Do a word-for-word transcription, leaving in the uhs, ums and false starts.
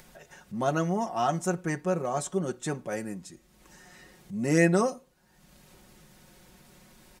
మనము answer paper రాసుకుని వచ్చాం పైనుంచి. నేను